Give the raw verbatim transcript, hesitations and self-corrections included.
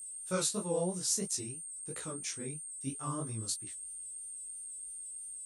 First of all, the city, the country, the army must be